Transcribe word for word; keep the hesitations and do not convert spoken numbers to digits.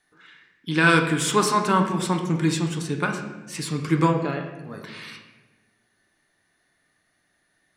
Il a que soixante et un pour cent de complétion sur ses passes, c'est son plus bas en carrière. Ouais.